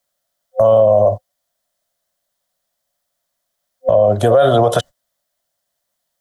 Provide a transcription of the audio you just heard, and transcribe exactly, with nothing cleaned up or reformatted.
اه. اه، جبال المتش...